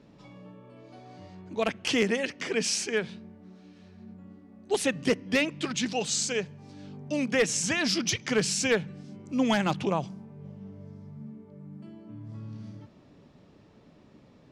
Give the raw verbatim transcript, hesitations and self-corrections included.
Agora, querer crescer, você ter dentro de você um desejo de crescer, não é natural.